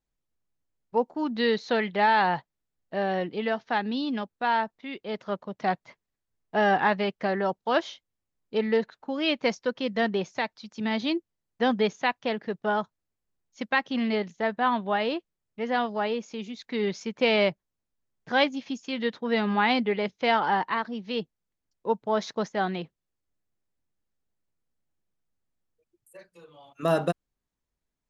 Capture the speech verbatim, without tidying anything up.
Beaucoup de soldats euh, et leurs familles n'ont pas pu être en contact euh, avec euh, leurs proches et le courrier était stocké dans des sacs, tu t'imagines? Dans des sacs quelque part. C'est pas qu'ils ne les a pas envoyés, ils les a envoyés, c'est juste que c'était très difficile de trouver un moyen de les faire euh, arriver aux proches concernés. Exactement. Ma